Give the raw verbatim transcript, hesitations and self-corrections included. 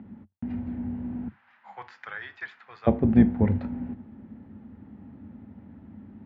Ход строительства Западный порт.